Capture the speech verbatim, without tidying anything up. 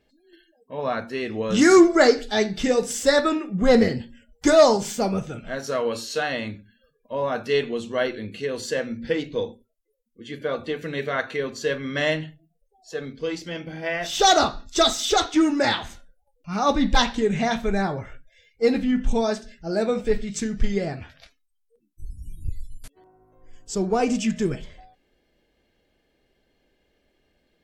All I did was... You raped and killed seven women. Girls, some of them. As I was saying, all I did was rape and kill seven people. Would you feel differently if I killed seven men? Seven policemen, perhaps? Shut up! Just shut your mouth! I'll be back in half an hour. Interview paused eleven fifty-two p.m. So why did you do it?